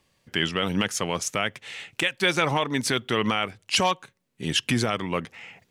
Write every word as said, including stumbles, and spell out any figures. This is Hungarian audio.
hogy megszavazták. kétezer-harmincöttől már csak és kizárólag